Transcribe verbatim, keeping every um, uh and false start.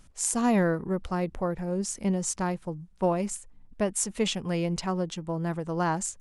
"Sire," replied Porthos in a stifled voice, but sufficiently intelligible nevertheless,